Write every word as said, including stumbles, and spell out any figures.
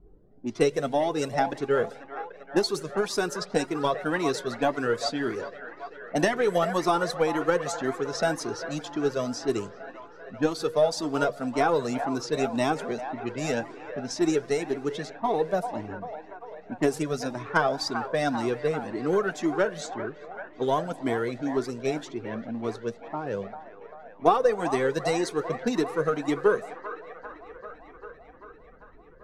be taken of all the inhabited earth. This was the first census taken while Quirinius was governor of Syria. And everyone was on his way to register for the census, each to his own city. Joseph also went up from Galilee, from the city of Nazareth to Judea, to the city of David, which is called Bethlehem, because he was of the house and family of David, in order to register along with Mary, who was engaged to him and was with child. While they were there, the days were completed for her to give birth.